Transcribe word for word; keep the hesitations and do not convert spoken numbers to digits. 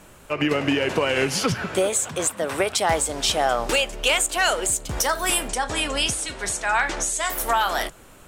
W N B A players. This is The Rich Eisen Show with guest host, W W E superstar Seth Rollins.